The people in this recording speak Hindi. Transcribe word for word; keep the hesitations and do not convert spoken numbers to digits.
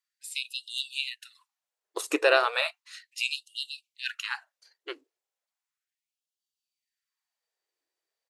सीखी नहीं है तो उसकी तरह हमें जीनी नहीं है और क्या।